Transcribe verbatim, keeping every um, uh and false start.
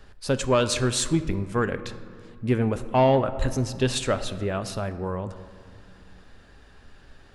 Such was her sweeping verdict, given with all a peasant's distrust of the outside world.